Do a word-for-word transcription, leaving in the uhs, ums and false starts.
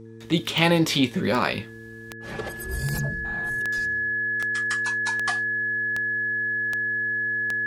The Canon T three i.